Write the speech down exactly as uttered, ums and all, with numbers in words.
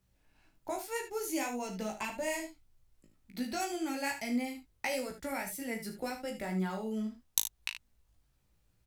Kofi Buzia wɔ dɔ abe dudɔnunɔla ene eye wòtrɔ asi le dukɔa ƒe ganyawo ŋu.